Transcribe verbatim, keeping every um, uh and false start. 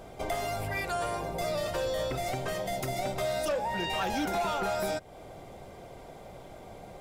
So flip, are you